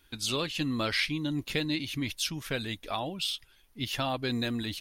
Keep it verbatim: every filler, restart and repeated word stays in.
Mit solchen Maschinen kenne ich mich zufällig aus, ich habe nämlich